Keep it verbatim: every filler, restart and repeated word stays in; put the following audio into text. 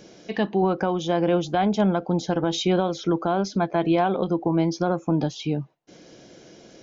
que puga causar greus danys en la conservació dels locals, material o documents de la Fundació.